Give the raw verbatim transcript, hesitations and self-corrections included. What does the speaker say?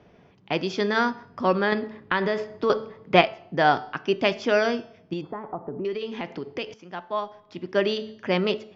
Additionally, Coleman understood that the architectural design of the building had to take Singapore's typically climate